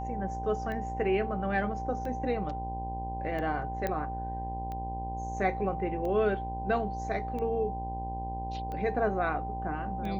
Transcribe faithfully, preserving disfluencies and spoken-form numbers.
assim, na situação extrema, não era uma situação extrema, era, sei lá, século anterior, não, século retrasado, tá? Não é um